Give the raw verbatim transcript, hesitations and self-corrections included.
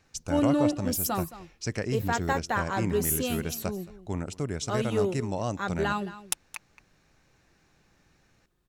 ja rakastamisesta sekä ihmisyydestä ja inhimillisyydestä, kun studiossa vieraana on Kimmo Anttonen.